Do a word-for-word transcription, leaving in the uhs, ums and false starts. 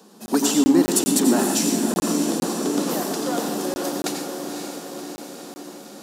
with humidity to match.